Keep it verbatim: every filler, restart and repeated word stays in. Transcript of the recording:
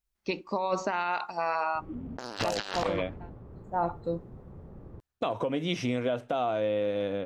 che cosa uh, la scuola. Esatto. No, come dici, in realtà è,